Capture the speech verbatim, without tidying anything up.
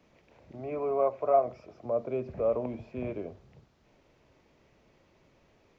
милый во франксе смотреть вторую серию